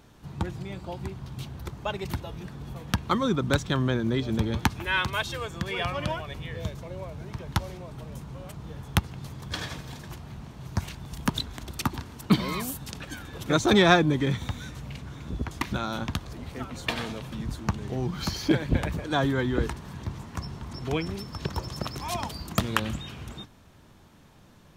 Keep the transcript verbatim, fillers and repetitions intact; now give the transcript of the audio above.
Where's me and Kobe? About to get the W. I'm really the best cameraman in the nation, nigga. Nah, my shit was elite. I don't really want to hear it. Yeah, twenty-one. You good. twenty-one, twenty-one. That's on your head, nigga. Nah. You can't be swimming enough for YouTube, nigga. Oh, shit. Nah, you're right, you're right. Boing. Oh! Yeah.